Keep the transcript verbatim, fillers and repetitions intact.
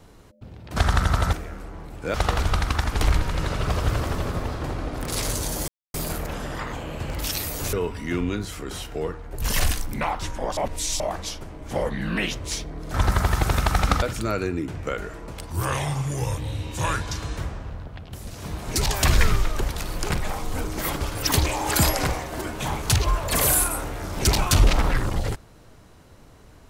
Ja. Kill humans for sport? Not for sport, for meat. That's not any better. Round one, fight!